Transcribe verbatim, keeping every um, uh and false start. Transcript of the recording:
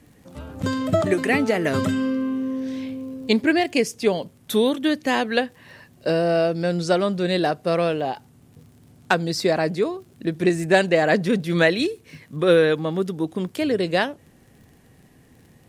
Le grand dialogue. Une première question, tour de table, euh, mais nous allons donner la parole à, à M. Radio, le président des radios du Mali, euh, Mamadou Bokoum. Quel regard